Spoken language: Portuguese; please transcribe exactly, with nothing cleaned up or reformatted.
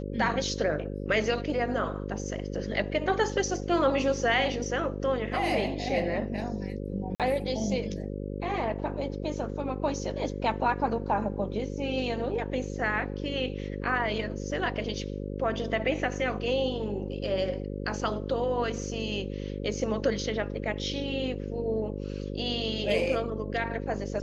Tava estranho. Mas eu queria, não, tá certo. É porque tantas pessoas têm o nome José, José Antônio, realmente, é, é, né? Realmente. Aí eu disse, é, acabei de pensar, foi uma coincidência, porque a placa do carro condizia, eu não ia pensar que, ah, ia, sei lá, que a gente pode até pensar se alguém é, assaltou esse, esse motorista de aplicativo e é. entrou no lugar para fazer essas